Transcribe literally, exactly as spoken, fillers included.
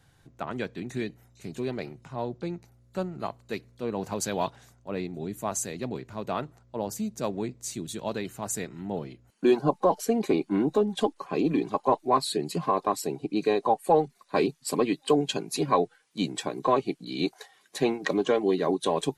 彈藥短缺。其中一名炮兵根納迪對路透社話：我哋每發射一枚炮彈，俄羅斯就會朝住我哋發射五枚。聯合國星期五敦促喺聯合國斡旋之下達成協議嘅各方喺十一月中旬之後延長該協議，稱咁樣將會有助促